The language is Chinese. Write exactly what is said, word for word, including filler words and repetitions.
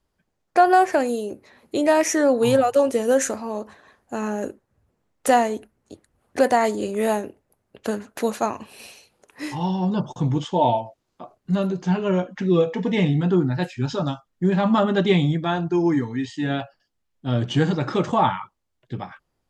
刚刚上映，应该是五一劳哦动节的时候，呃，在各大影院的播放。哦，那很不错哦。啊，那那它个这个这部电影里面都有哪些角色呢？因为它漫威的电影一般都有一些呃角色的客串啊，对吧？